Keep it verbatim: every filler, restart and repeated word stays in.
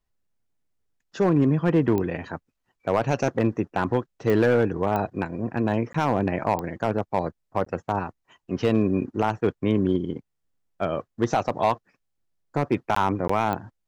ช่วงนี้ไม่ค่อยได้ดูเลยครับแต่ว่าถ้าจะเป็นติดตามพวกเทรลเลอร์หรือว่าหนังอันไหนเข้าอันไหนออกเนี่ยก็จะพอพอจะทราบอย่างเช่นล่าสุดนี่มีเอ่อวิสาสออฟก็ติดตามแต่ว่า